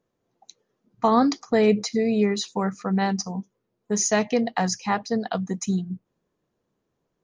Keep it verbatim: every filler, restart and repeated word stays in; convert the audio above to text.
Bond played two years for Fremantle, the second as captain of the team.